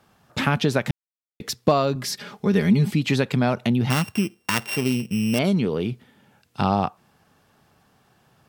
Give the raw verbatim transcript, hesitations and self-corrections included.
patches that can fix bugs, or there are new features that come out, and you have to actually manually uh,